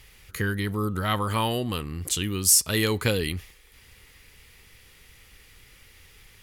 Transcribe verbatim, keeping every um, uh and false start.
Caregiver drive her home, and she was A-okay.